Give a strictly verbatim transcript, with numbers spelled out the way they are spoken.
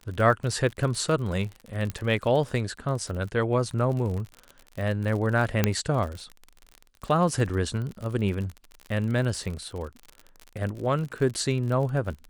The darkness had come suddenly, and to make all things consonant there was no moon, and there were not any stars. Clouds had risen of an even and menacing sort, and one could see no heaven.